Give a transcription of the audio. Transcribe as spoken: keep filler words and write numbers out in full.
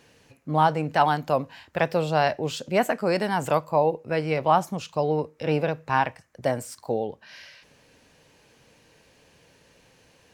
mladým talentom, pretože už viac ako jedenásť rokov vedie vlastnú školu River Park Dance School.